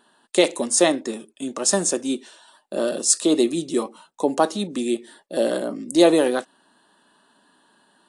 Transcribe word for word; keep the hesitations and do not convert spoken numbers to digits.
che consente, in presenza di eh, schede video compatibili, eh, di avere la